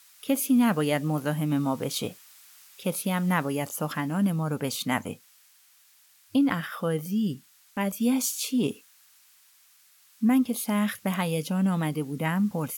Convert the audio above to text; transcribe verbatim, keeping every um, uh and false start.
کسی نباید مزاحم ما بشه. کسی هم نباید سخنان ما رو بشنوه. این اخاذی قضیهش چیه؟ من که سخت به هیجان آمده بودم پرسیدم.